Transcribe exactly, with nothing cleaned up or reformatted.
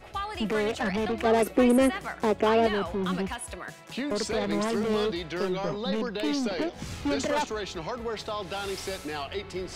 de América Latina acaba de publicar Huge savings through Monday during our Labor Day sale. This restoration hardware style dining set now eighteen